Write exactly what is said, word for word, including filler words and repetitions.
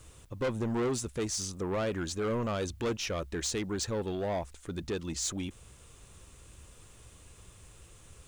Above them rose the faces of the riders, their own eyes bloodshot, their sabers held aloft for the deadly sweep.